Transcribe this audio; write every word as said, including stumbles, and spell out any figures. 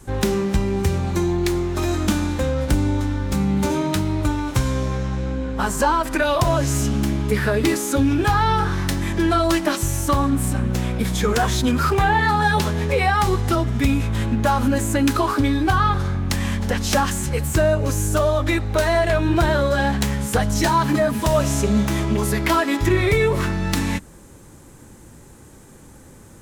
А завтра осінь, тиха і сумна, налита сонцем і вчорашнім хмелем. Я у тобі давнесенько хмільна, та час і це у собі перемеле. Затягне в осінь музика вітрів,